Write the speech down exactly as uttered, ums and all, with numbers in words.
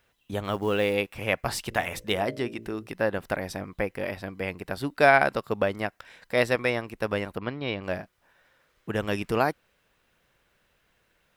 yang nggak boleh kayak pas kita S D aja gitu, kita daftar S M P ke S M P yang kita suka atau ke banyak ke S M P yang kita banyak temennya, ya nggak, udah nggak gitu lagi.